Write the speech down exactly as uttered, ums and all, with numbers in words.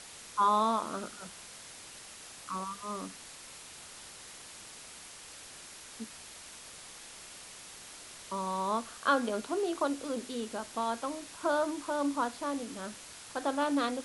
อ๋อ เออ ๆ อ๋อ อือ อ๋อ อ้าว เดี๋ยวถ้ามีคนอื่นอีกอะ ปอต้องเพิ่ม เพิ่ม พอร์ชัน อีกนะ เพราะตอนแรกนะนึก